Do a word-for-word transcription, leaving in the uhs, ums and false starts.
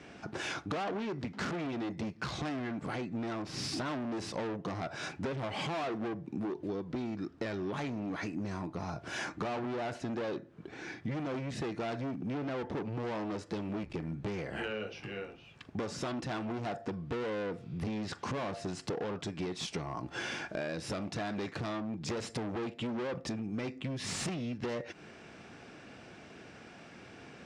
God, we are decreeing and declaring right now soundness, oh God, that her heart will, will, will be enlightened right now, God. God, we asking that, you know, you say, God, you, you never put more on us than we can bear. Yes, yes. But sometimes we have to bear these crosses in order to get strong. Uh, sometimes they come just to wake you up, to make you see that